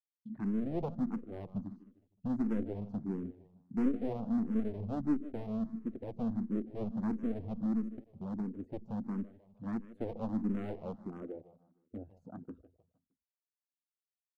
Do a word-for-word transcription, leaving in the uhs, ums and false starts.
Ich kann nur davon abraten, sich diese Version zu wählen. Wenn er eine andere Hobbyform mit Ordnung hat, mit Tradition hat, jedes Leute interessiert sein kann, greift zur Originalauflage. Das ist einfach